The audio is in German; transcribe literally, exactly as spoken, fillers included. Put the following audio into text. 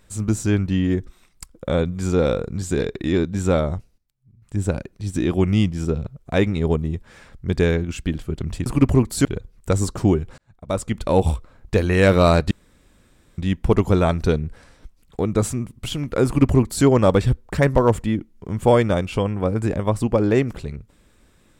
Das ist ein bisschen die, äh, diese, diese, dieser, dieser, diese Ironie, diese Eigenironie, mit der gespielt wird im Titel. Das ist gute Produktion, das ist cool. Aber es gibt auch der Lehrer, die, die Protokollantin. Und das sind bestimmt alles gute Produktionen, aber ich habe keinen Bock auf die im Vorhinein schon, weil sie einfach super lame klingen.